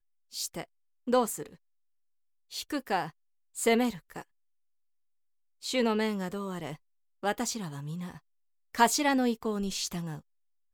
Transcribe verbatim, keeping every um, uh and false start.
してどうする？引くか攻めるか。主の命がどうあれ、私らは皆頭の意向に従う。